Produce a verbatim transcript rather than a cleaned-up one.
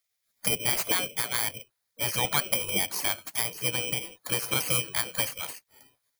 The best time ever is open daily except Thanksgiving Day, Christmas Eve, and Christmas.